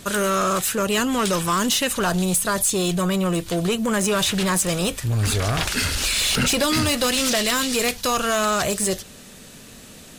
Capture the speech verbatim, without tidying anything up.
Florian Moldovan, șeful administrației domeniului public. Bună ziua și bine ați venit! Bună ziua! Și domnului Dorin Belean, director executiv